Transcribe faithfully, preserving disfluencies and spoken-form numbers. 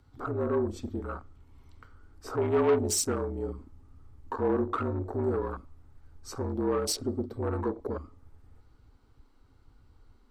평화로우시리라. 성령을 믿사오며 거룩한 공예와 성도와 서로 교통하는 것과